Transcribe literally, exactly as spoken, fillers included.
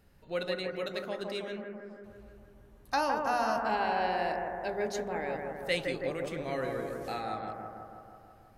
What do they name, What do they call the demon? Oh, uh, uh Orochimaru. Thank you, Orochimaru. Um,